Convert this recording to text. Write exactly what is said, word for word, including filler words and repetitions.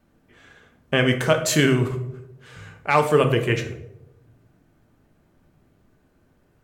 And we cut to Alfred on vacation.